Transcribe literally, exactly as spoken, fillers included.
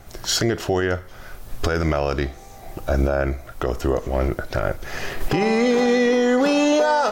sing it for you, play the melody, and then go through it one at a time. Here we are.